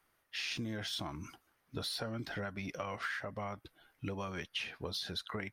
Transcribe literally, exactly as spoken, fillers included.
Schneerson, the seventh Rebbe of Chabad Lubavitch, was his great-grandfather.